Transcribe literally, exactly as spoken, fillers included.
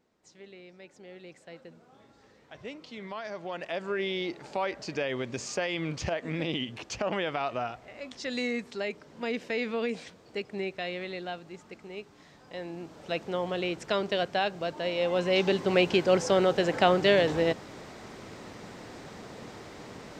It really makes me really excited. I think you might have won every fight today with the same technique. Tell me about that. Actually, it's like my favorite technique. I really love this technique. And like normally it's counter-attack, but I was able to make it also not as a counter, as a